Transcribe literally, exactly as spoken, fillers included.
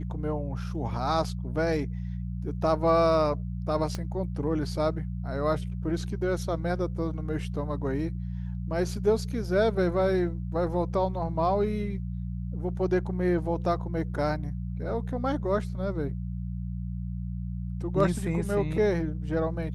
comer um churrasco, velho. Eu tava, tava sem controle, sabe? Aí eu acho que por isso que deu essa merda toda no meu estômago aí. Mas se Deus quiser, velho, vai, vai voltar ao normal e eu vou poder comer, voltar a comer carne. Que é o que eu mais gosto, né, velho? Tu gosta sim, de comer sim, o quê, geralmente?